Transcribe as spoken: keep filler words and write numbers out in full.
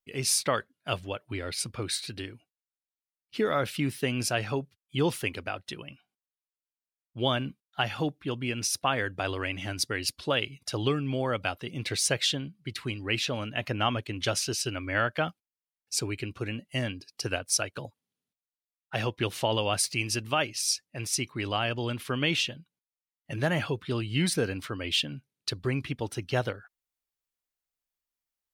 a start of what we are supposed to do. Here are a few things I hope you'll think about doing. One, I hope you'll be inspired by Lorraine Hansberry's play to learn more about the intersection between racial and economic injustice in America, so we can put an end to that cycle. I hope you'll follow Austine's advice and seek reliable information, and then I hope you'll use that information to bring people together.